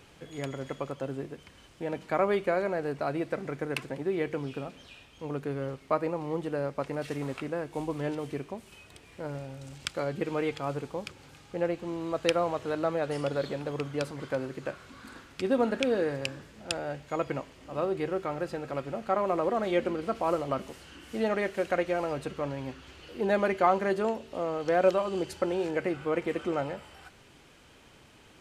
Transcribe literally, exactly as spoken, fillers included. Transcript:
ஏழரை எட்டு பக்கம் தருது. இது எனக்கு கறவைக்காக நான் இது அதிக திறன் இருக்கிறது எடுத்துட்டேன். இது ஏட்டு மில்க்கு தான். உங்களுக்கு பார்த்தீங்கன்னா மூஞ்சில் பார்த்தீங்கன்னா தெரியும், நெத்தியில் கொம்பு மேல் நோக்கி இருக்கும், கீர் மாதிரியே காது இருக்கும். பின்னாடி மற்ற இடம் மற்றது எல்லாமே அதே மாதிரி தான் இருக்குது, எந்த ஒரு வித்தியாசம் இருக்காது இதுக்கிட்ட. இது வந்துட்டு கலப்பினம், அதாவது கிர்ரு காங்கிரஸ் சேர்ந்து கலப்பினம். கறவை நல்லா வரும், ஆனால் ஏட்டு மில்க்கு தான், பால் நல்லாயிருக்கும். இது என்னுடைய க கடைக்காக நாங்கள் வச்சுருக்கோம். வைங்க, இந்த மாதிரி காங்கிரேஜும் வேறு ஏதாவது மிக்ஸ் பண்ணி எங்கிட்ட இப்போ வரைக்கும் எடுக்கலாங்க.